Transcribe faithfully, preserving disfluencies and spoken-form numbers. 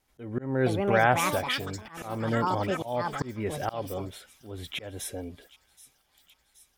The Rumours brass section, prominent on all previous albums, was jettisoned.